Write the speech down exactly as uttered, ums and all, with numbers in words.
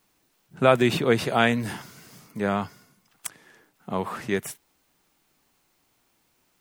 lade ich euch ein, ja, auch jetzt